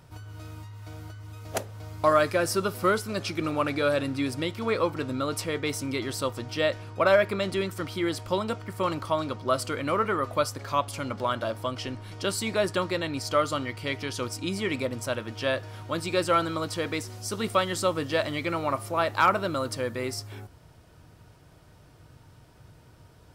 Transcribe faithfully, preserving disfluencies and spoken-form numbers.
Alright guys, so the first thing that you're going to want to go ahead and do is make your way over to the military base and get yourself a jet. What I recommend doing from here is pulling up your phone and calling up Lester in order to request the cops turn to blind dive function, just so you guys don't get any stars on your character, so it's easier to get inside of a jet. Once you guys are on the military base, simply find yourself a jet and you're going to want to fly it out of the military base.